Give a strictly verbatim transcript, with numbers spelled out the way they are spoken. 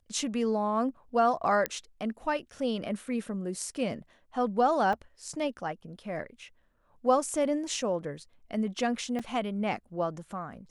It should be long, well-arched, and quite clean and free from loose skin, held well up, snake-like in carriage, well set in the shoulders, and the junction of head and neck well defined.